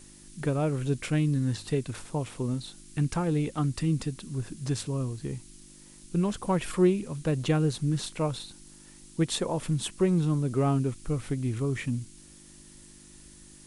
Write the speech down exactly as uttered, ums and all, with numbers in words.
got out of the train in a state of thoughtfulness, entirely untainted with disloyalty, but not quite free of that jealous mistrust which so often springs on the ground of perfect devotion.